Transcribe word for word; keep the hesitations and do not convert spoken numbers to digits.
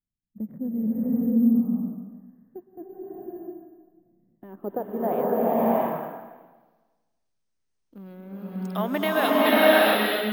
ได้คืนนี้อ่าเขาจัดที่ไหนอ่ะอืมอ๋อไม่ได้แบบ